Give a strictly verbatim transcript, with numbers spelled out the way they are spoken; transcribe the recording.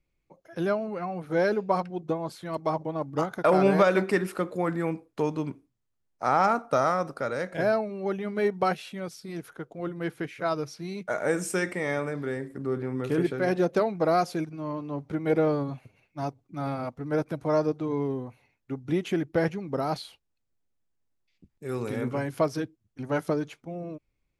Ele é um, é um velho barbudão, assim, uma barbona branca, É um velho careca. que ele fica com o olhinho todo. Ah, tá, do É careca. um olhinho meio baixinho, assim, ele fica com o olho meio fechado, assim. Ah, eu sei quem é, lembrei do olhinho meio Que ele fechadinho. perde até um braço, ele no, no primeira, na, na primeira temporada do, do Bleach, ele perde um braço. Eu Que ele vai lembro. fazer, ele vai fazer tipo um